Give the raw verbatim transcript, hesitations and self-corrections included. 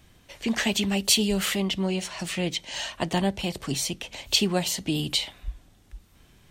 Fi'n credu mai ti yw'r ffrind mwyaf hyfryd, a dyna'r peth pwysig, ti werth y byd.